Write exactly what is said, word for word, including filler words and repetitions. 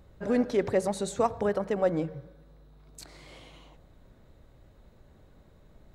Brune, qui est présent ce soir, pourrait en témoigner.